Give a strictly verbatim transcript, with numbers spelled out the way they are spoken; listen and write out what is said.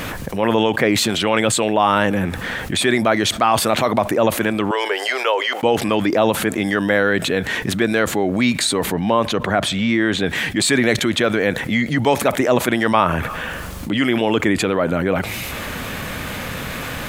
at one of the locations, joining us online, and you're sitting by your spouse, and I talk about the elephant in the room, and you know, you both know the elephant in your marriage, and it's been there for weeks or for months or perhaps years, and you're sitting next to each other, and you, you both got the elephant in your mind, but you don't even want to look at each other right now. You're like,